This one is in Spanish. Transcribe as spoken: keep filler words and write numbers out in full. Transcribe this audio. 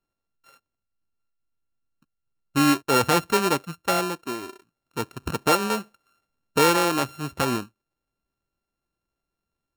Sí, o sabes que mira, aquí está lo que, lo que propongo, pero no sé si está bien.